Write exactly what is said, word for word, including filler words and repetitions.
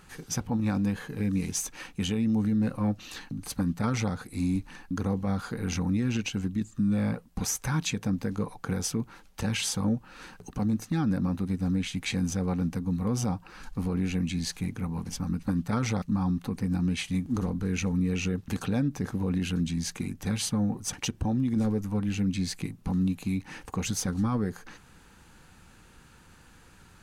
zapomnianych miejsc. Jeżeli mówimy o cmentarzach i grobach żołnierzy, czy wybitne postacie tamtego okresu też są upamiętniane. Mam tutaj na myśli księdza Walentego Mroza w Woli Rzędzińskiej, grobowiec. Mamy cmentarza, mam tutaj na myśli groby żołnierzy wyklętych w Woli Rzędzińskiej. Też są, czy pomnik nawet w Woli Rzędzińskiej, pomniki w Korzycach Małych.